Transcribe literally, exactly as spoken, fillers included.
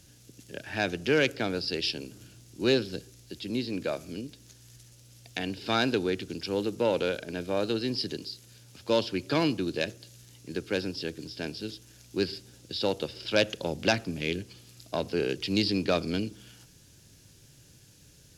have a direct conversation with the Tunisian government and find a way to control the border and avoid those incidents. Of course, we can't do that in the present circumstances with a sort of threat or blackmail of the Tunisian government.